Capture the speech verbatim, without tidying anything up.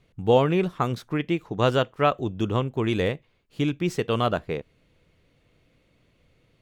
বৰ্ণিল সাংস্কৃতিক শোভাযাত্ৰা উদ্বোধন কৰিলে শিল্পী চেতনা দাসে